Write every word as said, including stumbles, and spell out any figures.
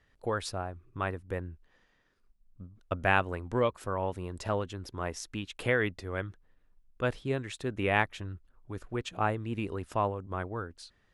Of course, I might have been a babbling brook for all the intelligence my speech carried to him, but he understood the action with which I immediately followed my words.